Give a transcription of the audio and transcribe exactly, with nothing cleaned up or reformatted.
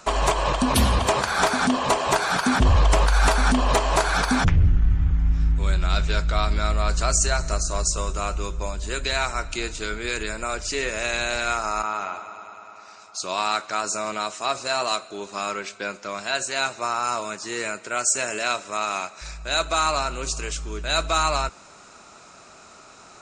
Caminhando te acerta, só soldado bom de guerra que te mire não te erra. Só a casão na favela, curvar os pentão reserva, onde entra cê leva. É bala nos três escudos, é bala.